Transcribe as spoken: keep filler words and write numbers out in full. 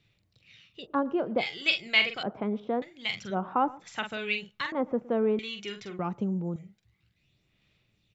He argued that late medical attention led to the horse suffering unnecessarily due to rotting wound.